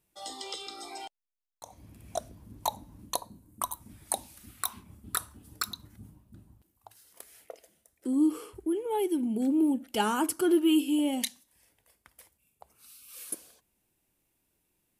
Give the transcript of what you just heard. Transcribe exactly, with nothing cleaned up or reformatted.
Ooh, wonder why the Momo Dad's gonna be here.